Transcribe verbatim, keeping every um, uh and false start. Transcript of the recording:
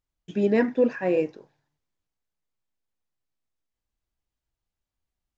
بينام طول حياته.